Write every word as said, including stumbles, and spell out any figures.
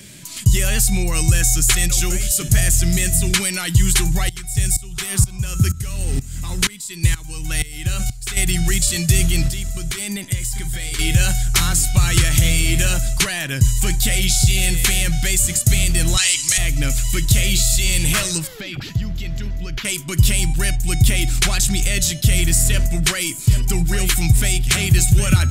Yeah, it's more or less essential, surpassing mental when I use the right utensil. There's another goal, I'll reach it now or later. Steady reaching, digging deeper than an excavator. I inspire hater, gratification, fan base expanding like magnification. Hell of fake, you can duplicate but can't replicate. Watch me educate and separate the real from fake. Hate is what I